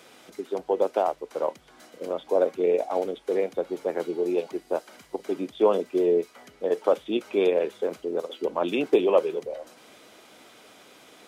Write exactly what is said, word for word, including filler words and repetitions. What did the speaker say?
che sia un po' datato, però è una squadra che ha un'esperienza in questa categoria, in questa competizione, che eh, fa sì che è sempre della sua, ma l'Inter io la vedo bene.